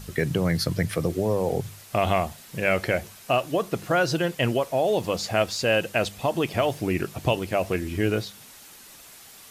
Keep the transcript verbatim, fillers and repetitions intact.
look at doing something for the world. Uh-huh. Yeah, okay. Uh, what the president and what all of us have said as public health leader, a public health leader, did you hear this?